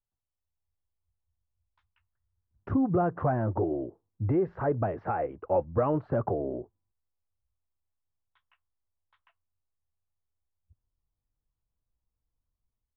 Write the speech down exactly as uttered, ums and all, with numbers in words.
Two black triangle dey side by side of brown circle.